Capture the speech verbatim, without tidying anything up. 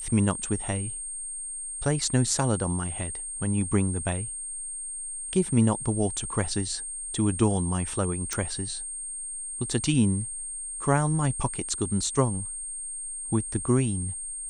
Sheathe me not with hay, place no salad on my head when you bring the bay. Give me not the watercresses to adorn my flowing tresses, but at e'en crown my pockets good and strong with the green